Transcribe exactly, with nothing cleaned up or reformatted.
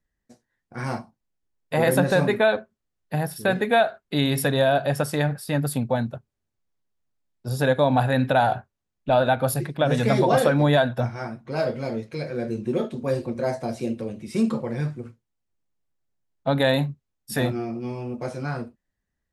Ajá, Es esa depende son. estética, es esa Ok. estética y sería, esa sí es ciento cincuenta. Eso sería como más de entrada. La, la cosa es que, Sí, pero claro, es yo que tampoco soy igual, muy alto. ajá, claro, claro, es que la, la de interior tú puedes encontrar hasta ciento veinticinco por ejemplo. Ok, O sea, sí. no, no, no pasa nada.